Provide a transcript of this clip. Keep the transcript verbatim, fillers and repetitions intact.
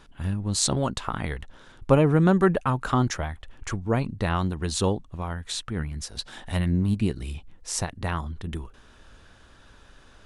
I was somewhat tired, but I remembered our contract to write down the result of our experiences and immediately sat down to do it.